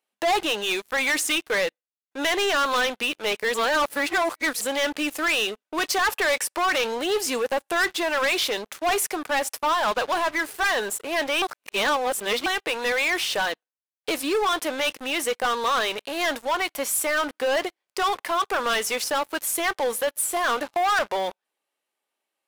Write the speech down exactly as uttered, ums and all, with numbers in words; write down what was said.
begging you for your secret. Many online beatmakers allow for showcases in M P three, which after exporting leaves you with a third-generation, twice-compressed file that will have your friends and a listeners clamping their ears shut. If you want to make music online and want it to sound good, don't compromise yourself with samples that sound horrible.